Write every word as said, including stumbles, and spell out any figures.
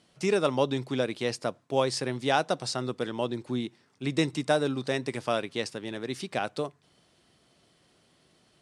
partire dal modo in cui la richiesta può essere inviata, passando per il modo in cui l'identità dell'utente che fa la richiesta viene verificato,